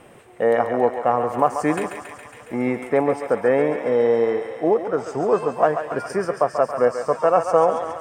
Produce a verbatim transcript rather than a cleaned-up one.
é a Rua Carlos Marcílio, e temos também é, outras ruas no bairro que precisa passar por essa operação,